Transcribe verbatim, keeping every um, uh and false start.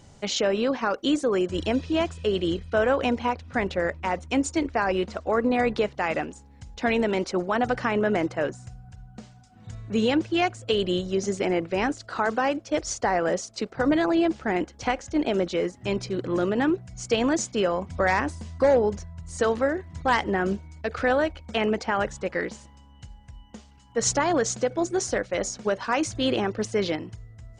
to show you how easily the M P X eighty Photo Impact Printer adds instant value to ordinary gift items, turning them into one-of-a-kind mementos. The M P X eighty uses an advanced carbide-tipped stylus to permanently imprint text and images into aluminum, stainless steel, brass, gold, silver, platinum, acrylic, and metallic stickers. The stylus stipples the surface with high speed and precision.